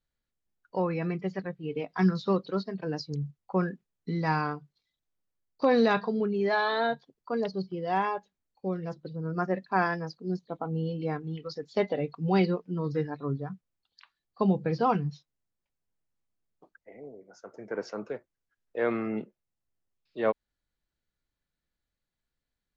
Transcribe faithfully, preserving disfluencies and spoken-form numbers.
Obviamente se refiere a nosotros en relación con la, con la comunidad, con la sociedad, con las personas más cercanas, con nuestra familia, amigos, etcétera, y cómo eso nos desarrolla como personas. Okay, bastante interesante. Um, y ahora